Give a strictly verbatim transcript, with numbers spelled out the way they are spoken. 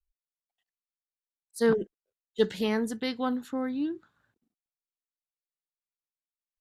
So Japan's a big one for you?